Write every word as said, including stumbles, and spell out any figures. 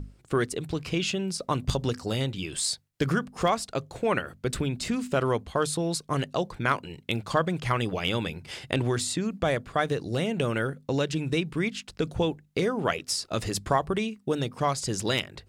for its implications on public land use. The group crossed a corner between two federal parcels on Elk Mountain in Carbon County, Wyoming, and were sued by a private landowner alleging they breached the, quote, air rights of his property when they crossed his land.